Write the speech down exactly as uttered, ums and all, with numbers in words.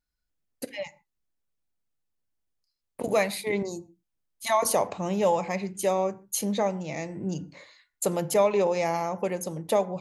不管是你教小朋友还是教青少年，你怎么交流呀，或者怎么照顾